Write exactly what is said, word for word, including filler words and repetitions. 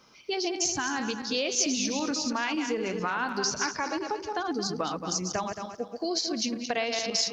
E a gente sabe que esses juros mais elevados acabam impactando os bancos. Então, o custo de empréstimos